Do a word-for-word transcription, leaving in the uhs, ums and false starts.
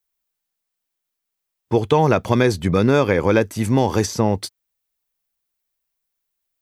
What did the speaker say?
Pourtant, la promesse du bonheur est relativement récente.